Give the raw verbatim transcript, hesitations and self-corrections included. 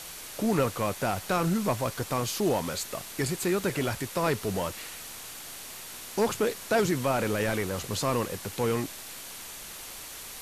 kuunnelkaa tää, tää on hyvä vaikka tää on Suomesta. Ja sit se jotenkin lähti taipumaan. Onks me täysin väärillä jäljillä, jos mä sanon, että toi on